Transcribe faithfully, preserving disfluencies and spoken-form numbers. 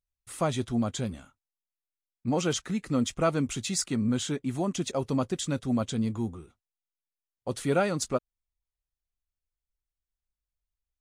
W fazie tłumaczenia. Możesz kliknąć prawym przyciskiem myszy i włączyć automatyczne tłumaczenie Google. Otwierając platformę